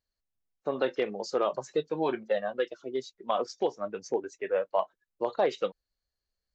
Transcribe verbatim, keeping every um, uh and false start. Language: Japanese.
そんだけもう、それはバスケットボールみたいなあんだけ激しく、まあ、スポーツなんでもそうですけど、やっぱ、若い人の